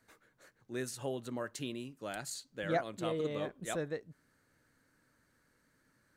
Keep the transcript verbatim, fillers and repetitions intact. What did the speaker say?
Liz holds a martini glass there yep, on top yeah, of the yeah, boat. Yep. So that